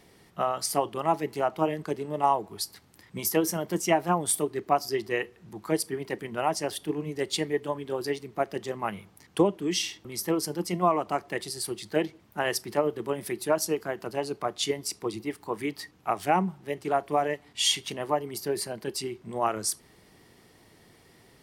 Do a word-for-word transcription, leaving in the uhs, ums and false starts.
s-au donat ventilatoare încă din luna august. Ministerul Sănătății avea un stoc de patruzeci de bucăți primite prin donații la sfârșitul lunii decembrie două mii douăzeci din partea Germaniei. Totuși, Ministerul Sănătății nu a luat acte aceste solicitări ale spitalelor de boli infecțioase care tratează pacienți pozitiv COVID. Aveam ventilatoare și cineva din Ministerul Sănătății nu a răspuns.